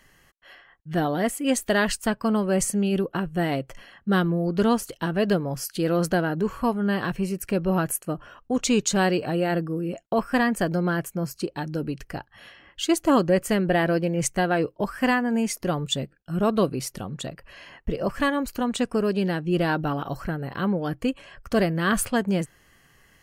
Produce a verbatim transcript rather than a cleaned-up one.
Veles je strážca konov vesmíru a véd, má múdrosť a vedomosti, rozdáva duchovné a fyzické bohatstvo, učí čary a jarguje, ochranca domácnosti a dobytka. šiesteho decembra rodiny stavajú ochranný stromček, rodový stromček. Pri ochrannom stromčeku rodina vyrábala ochranné amulety, ktoré následne